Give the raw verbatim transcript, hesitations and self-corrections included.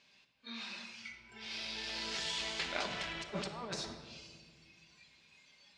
Thomas.